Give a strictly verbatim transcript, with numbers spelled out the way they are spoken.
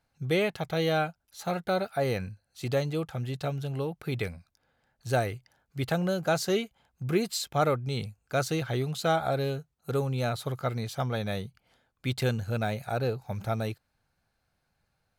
बे थाथाया चार्टर आयेन जिदाइनजौ थामजिथाम जोंल' फैदों, जाय बिथांनो गासै ब्रिटिश भारतनि गासै हायुंसा आरो रौनिया सरखारनि सामलायनाय, बिथोन होनाय आरो हमथानाय।